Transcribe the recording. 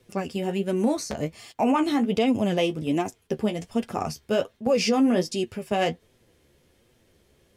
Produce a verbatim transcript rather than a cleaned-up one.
like you have even more so. On one hand, we don't want to label you, and that's the point of the podcast, but what genres do you prefer?